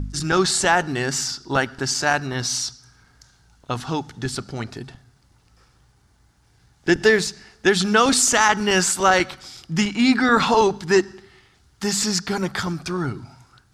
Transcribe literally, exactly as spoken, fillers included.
There's no sadness like the sadness of hope disappointed. That there's, there's no sadness like the eager hope that this is going to come through.